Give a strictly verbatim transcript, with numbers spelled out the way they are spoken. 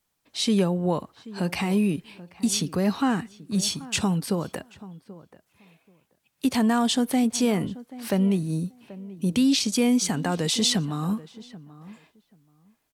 是由我和凯宇一起规划、一起创作的。一谈到说再见、分离，你第一时间想到的是什么？